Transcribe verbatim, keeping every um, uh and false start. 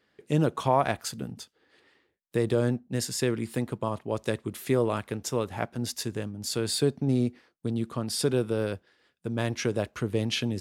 In a car accident, they don't necessarily think about what that would feel like until it happens to them. And so certainly when you consider the, the mantra that prevention is